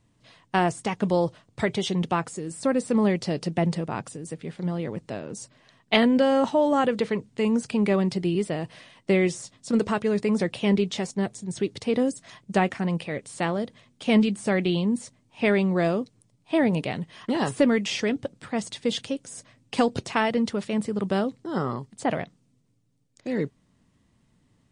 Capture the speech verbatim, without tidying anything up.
uh, stackable partitioned boxes, sort of similar to, to bento boxes, if you're familiar with those. And a whole lot of different things can go into these. Uh, there's some of the popular things are candied chestnuts and sweet potatoes, daikon and carrot salad, candied sardines, herring roe, herring again, yeah. simmered shrimp, pressed fish cakes, kelp tied into a fancy little bow, oh. et cetera. Very